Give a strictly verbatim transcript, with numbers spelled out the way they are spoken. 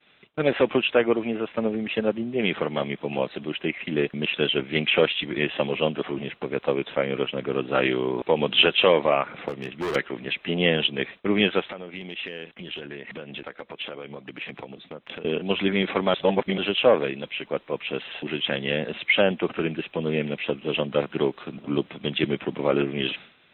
Natomiast oprócz tego również zastanowimy się nad innymi formami pomocy, bo już w tej chwili myślę, że w większości samorządów, również powiatowych, trwają różnego rodzaju pomoc rzeczowa w formie zbiórek, również pieniężnych. Również zastanowimy się, jeżeli będzie taka potrzeba i moglibyśmy pomóc nad możliwymi formami pomocy rzeczowej, na przykład poprzez użyczenie sprzętu, którym dysponujemy na przykład w zarządach dróg, lub będziemy próbowali również